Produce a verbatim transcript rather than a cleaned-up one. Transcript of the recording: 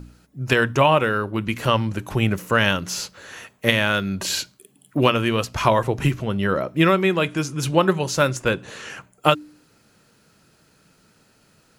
their daughter would become the Queen of France and one of the most powerful people in Europe. You know what I mean? Like this, this wonderful sense that uh,